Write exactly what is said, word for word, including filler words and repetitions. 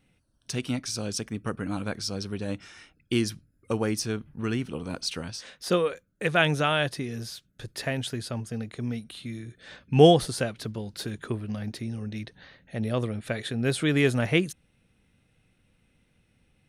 taking exercise, taking the appropriate amount of exercise every day is a way to relieve a lot of that stress. So if anxiety is potentially something that can make you more susceptible to COVID nineteen or indeed any other infection, this really isn't, I hate